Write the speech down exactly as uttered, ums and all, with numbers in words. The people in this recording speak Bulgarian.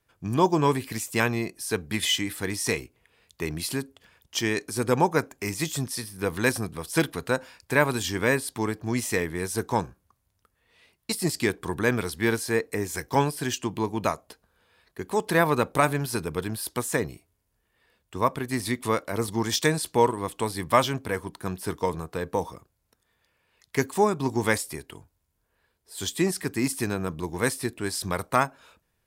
Много нови християни са бивши фарисеи. Те мислят, че за да могат езичниците да влезнат в църквата, трябва да живеят според Моисеевия закон. Истинският проблем, разбира се, е закон срещу благодат. Какво трябва да правим, за да бъдем спасени? Това предизвиква разгорещен спор в този важен преход към църковната епоха. Какво е благовестието? Същинската истина на благовестието е смъртта,